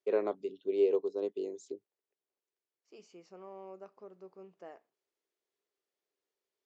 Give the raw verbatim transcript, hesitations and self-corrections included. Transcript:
Era un avventuriero, cosa ne pensi? Sì, sì, sono d'accordo con te.